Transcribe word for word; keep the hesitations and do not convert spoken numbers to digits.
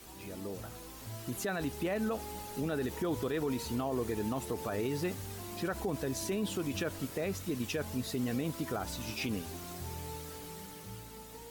Oggi allora. Tiziana Lippiello, una delle più autorevoli sinologhe del nostro paese, ci racconta il senso di certi testi e di certi insegnamenti classici cinesi.